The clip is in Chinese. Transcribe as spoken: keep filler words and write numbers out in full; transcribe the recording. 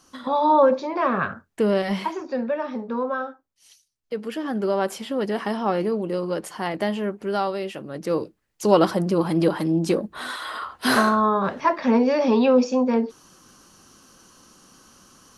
哦，真的啊？对，他是准备了很多吗？也不是很多吧，其实我觉得还好，也就五六个菜，但是不知道为什么就做了很久很久很久。哦，他可能就是很用心在